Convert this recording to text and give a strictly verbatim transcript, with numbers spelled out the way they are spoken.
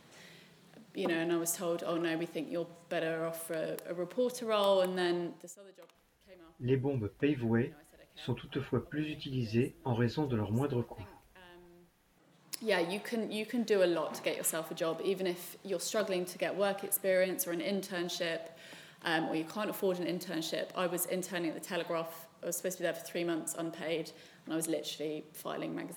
you know, and I was told, oh no, we think you're better off for a, a reporter role, and then this other job came up. Les bombes Paveway sont toutefois plus utilisées en raison de leur moindre coût. Yeah, you can you can do a lot to get yourself a job, even if you're struggling to get work experience or an internship, um, or you can't afford an internship. I was interning at the Telegraph. I was supposed to be there for three months unpaid, and I was literally filing magazines.